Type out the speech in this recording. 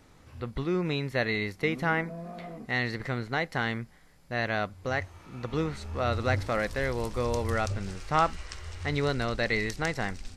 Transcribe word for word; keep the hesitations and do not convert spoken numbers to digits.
The blue means that it is daytime, and as it becomes nighttime, that uh, black, the blue, uh, the black spot right there will go over up in the top, and you will know that it is nighttime.